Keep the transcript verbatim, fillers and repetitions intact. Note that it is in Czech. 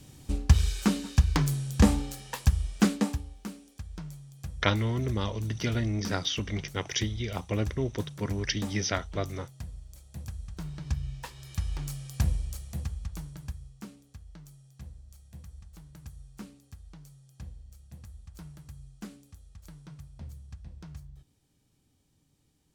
Kanón má oddělený zásobník na přídi a palebnou podporu řídí základna.